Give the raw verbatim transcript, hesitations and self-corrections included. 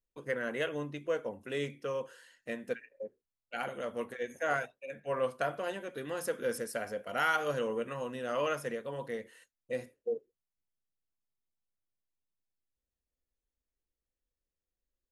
generaría algún tipo de conflicto entre... Claro, claro, porque o sea, eh, por los tantos años que tuvimos de se- de se- o sea, separados, el volvernos a unir ahora, sería como que... este,